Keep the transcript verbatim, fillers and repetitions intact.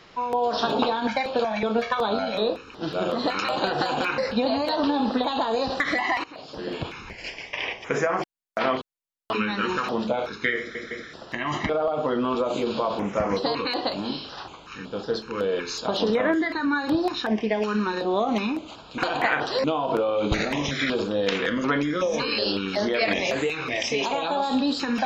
Oh, sabía antes, pero yo no estaba ahí, ¿eh? Yo era una empleada de esa. Se llama... No, me tenemos que apuntar. Es que, que, que tenemos que grabar porque no nos da tiempo a apuntarlo todo. ¿eh? Entonces, pues... Pues subieron desde Madrid a San Tiragüen Madrugón, ¿eh? No, pero llegamos aquí desde... Hemos venido sí, el, el viernes. El viernes, sí. Ahora acaban de sentar.